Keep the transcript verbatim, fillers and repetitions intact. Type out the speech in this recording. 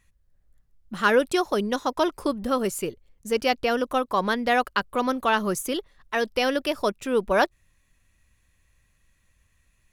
ভাৰতীয় সৈন্যসকল ক্ষুব্ধ হৈছিল যেতিয়া তেওঁলোকৰ কমাণ্ডাৰক আক্ৰমণ কৰা হৈছিল আৰু তেওঁলোকে শত্ৰুৰ ওপৰত